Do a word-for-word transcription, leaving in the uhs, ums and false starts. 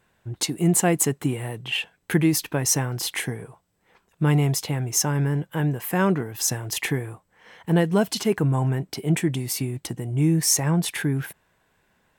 To Insights at the Edge, produced by Sounds True. My name's Tammy Simon. I'm the founder of Sounds True, and I'd love to take a moment to introduce you to the new Sounds True